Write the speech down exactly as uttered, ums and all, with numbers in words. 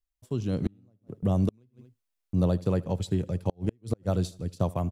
you know what I mean? Like, randomly, and they like to like obviously like Holgate was like at his like Southampton